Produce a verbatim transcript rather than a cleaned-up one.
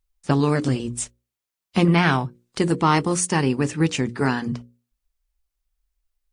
The Lord leads. And now, to the Bible study with Richard Grund.